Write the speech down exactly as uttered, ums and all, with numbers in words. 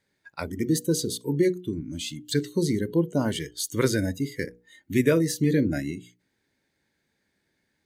A kdybyste se z objektu naší předchozí reportáže z Tvrze na Tiché vydali směrem na jih,